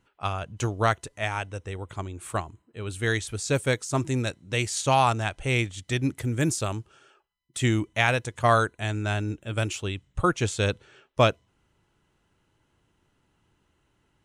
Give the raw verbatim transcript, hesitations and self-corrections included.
uh, direct ad that they were coming from. It was very specific, something that they saw on that page didn't convince them to add it to cart and then eventually purchase it. But